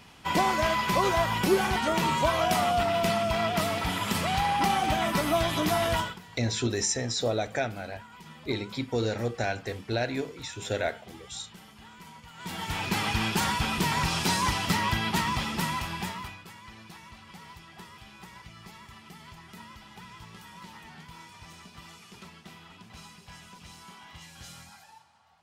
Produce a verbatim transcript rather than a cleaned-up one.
Put that, put that land on fire. En su descenso a la cámara, el equipo derrota al Templario y sus oráculos.